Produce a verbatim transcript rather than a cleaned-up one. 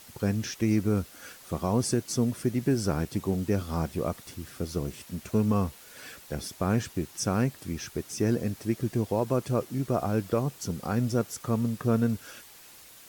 Brennstäbe, Voraussetzung für die Beseitigung der radioaktiv verseuchten Trümmer. Das Beispiel zeigt, wie speziell entwickelte Roboter überall dort zum Einsatz kommen können,